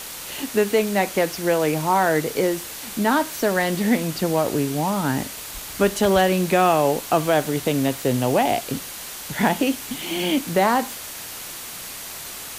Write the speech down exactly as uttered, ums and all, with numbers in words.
the thing that gets really hard is not surrendering to what we want, but to letting go of everything that's in the way, right? That's